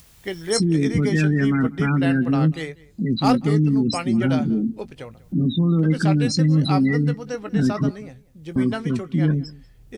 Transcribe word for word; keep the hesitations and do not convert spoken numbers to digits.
कि lift irrigation की वड्डी प्लान बना के हर खेत नूं पानी जिहड़ा वो पहुंचाउणा, क्योंकि साडे इत्थे कोई आमदन दे बहुते वड्डे साधन नहीं है, जमीनां भी छोटियां ने।